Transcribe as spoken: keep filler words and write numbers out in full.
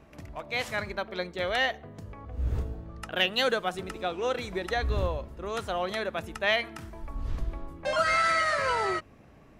Oke, sekarang kita pilih yang cewek. Ranknya udah pasti Mythical Glory biar jago. Terus role-nya udah pasti tank. Wow.